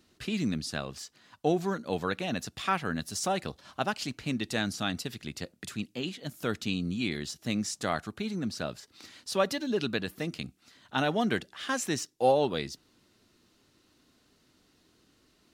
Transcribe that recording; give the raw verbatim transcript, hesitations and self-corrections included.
repeating themselves over and over again. It's a pattern, it's a cycle. I've actually pinned it down scientifically to between eight and thirteen years, things start repeating themselves. So I did a little bit of thinking, and I wondered, has this always